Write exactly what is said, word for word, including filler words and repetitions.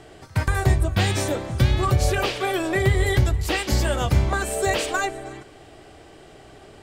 Won't you believe the tension of my sex life?